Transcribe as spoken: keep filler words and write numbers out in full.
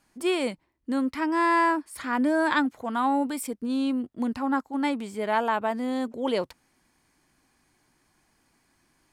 दि नोंथाङा सानो आं फ'नआव बेसादनि मोनथावनाखौ नायबिजिरालाबानो गलायाव